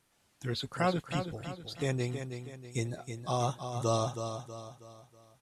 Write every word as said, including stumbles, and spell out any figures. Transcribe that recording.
There is a crowd of people standing in awe of the